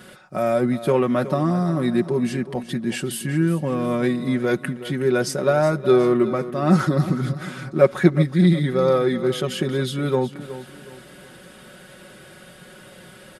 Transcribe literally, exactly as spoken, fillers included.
à huit heures le matin, il n'est pas obligé de porter des chaussures, euh, il va cultiver la salade euh, le matin, l'après-midi, il va, il va chercher les œufs dans le...